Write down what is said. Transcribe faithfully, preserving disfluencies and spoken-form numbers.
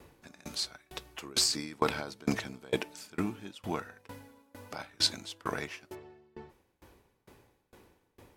and insight to receive what has been conveyed through His Word by His inspiration.